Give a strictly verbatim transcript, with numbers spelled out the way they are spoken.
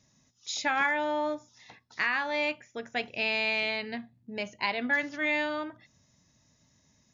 Charles, Alex, looks like in Miss Edinburgh's room.